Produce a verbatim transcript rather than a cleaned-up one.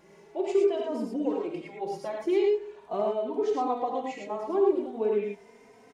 В общем-то, это сборник его статей. Ну, вышла она под общим названием «Новая